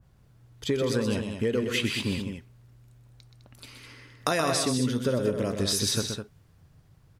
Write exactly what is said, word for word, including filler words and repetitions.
Přirozeně, jedou všichni. A já si můžu teda vybrat, jestli se